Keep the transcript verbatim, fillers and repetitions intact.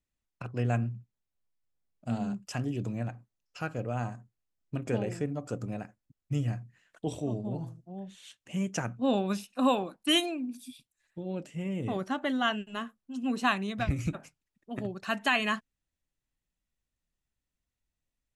ตัดเลยรันเอ่อฉันจะอยู่ตรงนี้แหละถ้าเกิดว่ามันเกิดอะไรขึ้นโหก็เกิดตรงนี้แหละนี่ฮะโอ้โหโอ้โหเท่จัดโหโอ้โหจริงโอ้เท่โหถ้าเป็นรันนะโหฉากนี้แบบโอ้โหทัดใจนะ